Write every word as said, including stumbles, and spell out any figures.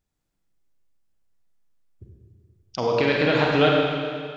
هو كده كده لحد دلوقتي.